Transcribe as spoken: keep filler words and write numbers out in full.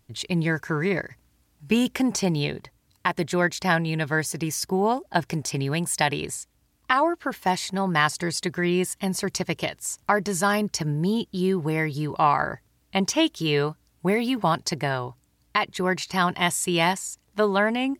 in your career. Be continued at the Georgetown University School of Continuing Studies. Our professional master's degrees and certificates are designed to meet you where you are and take you where you want to go. At Georgetown S C S, the learning